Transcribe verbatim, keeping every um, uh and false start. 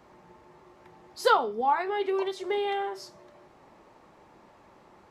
So, why am I doing this, you may ask?